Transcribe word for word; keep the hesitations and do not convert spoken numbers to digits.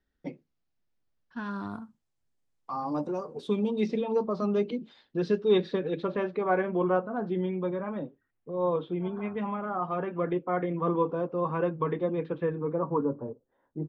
हाँ। हाँ मतलब स्विमिंग इसीलिए मुझे पसंद है कि जैसे तू एक्सरसाइज के बारे में बोल रहा था ना, जिमिंग वगैरह में, तो स्विमिंग में भी हाँ। हमारा हर एक बॉडी पार्ट इन्वॉल्व होता है, तो हर एक बॉडी का भी एक्सरसाइज वगैरह हो जाता है।